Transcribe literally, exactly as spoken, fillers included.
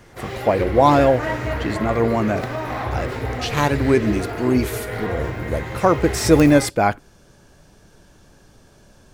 for quite a while. She's another one that I've chatted with in these brief little red carpet silliness back